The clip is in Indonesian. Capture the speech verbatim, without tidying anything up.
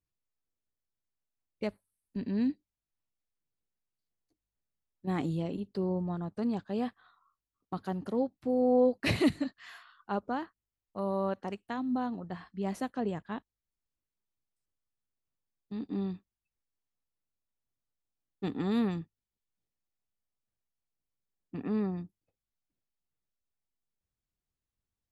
Tiap, mm-mm. Nah iya itu monoton ya kayak makan kerupuk, apa, oh, tarik tambang, udah biasa kali ya Kak. Mm-mm. Mm-mm. Mm-mm.